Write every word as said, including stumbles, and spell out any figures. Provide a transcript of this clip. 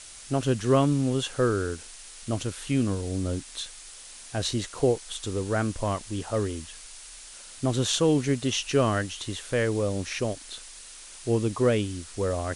Not a drum was heard, not a funeral note, as his corpse to the rampart we hurried. Not a soldier discharged his farewell shot, o'er the grave where our